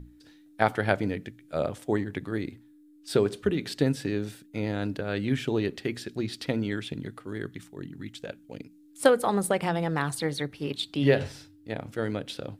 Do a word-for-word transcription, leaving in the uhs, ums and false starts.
after having a, a four-year degree. So it's pretty extensive, and uh, usually it takes at least ten years in your career before you reach that point. So it's almost like having a master's or P H D. Yes, yeah, very much so.